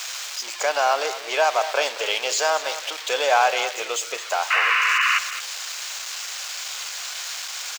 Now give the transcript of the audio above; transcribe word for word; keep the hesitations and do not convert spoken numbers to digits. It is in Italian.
Il canale mirava a prendere in esame tutte le aree dello spettacolo.